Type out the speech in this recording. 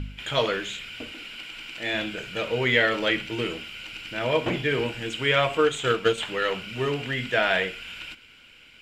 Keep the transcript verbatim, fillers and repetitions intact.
colors and the O E R light blue. Now what we do is we offer a service where we'll re-dye